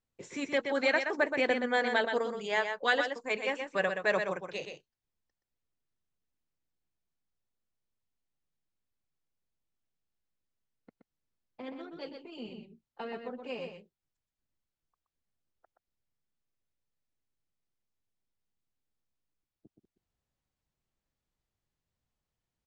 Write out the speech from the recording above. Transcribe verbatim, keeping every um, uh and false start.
Si te pudieras convertir en un animal por un día, ¿cuál escogerías? Pero, pero ¿por qué? En un delfín. A ver, ¿por qué?